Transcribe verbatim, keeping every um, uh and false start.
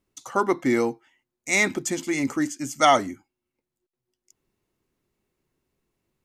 curb appeal, and potentially increase its value.